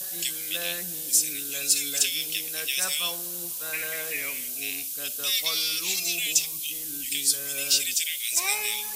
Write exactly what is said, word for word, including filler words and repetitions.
الله إلا الذين كفروا فلا يغرك تقلبهم في البلاد.